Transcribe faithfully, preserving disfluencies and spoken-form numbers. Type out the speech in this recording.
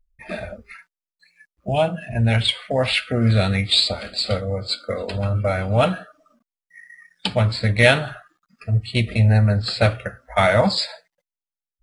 have one, and there's four screws on each side. So let's go one by one. Once again, I'm keeping them in separate piles.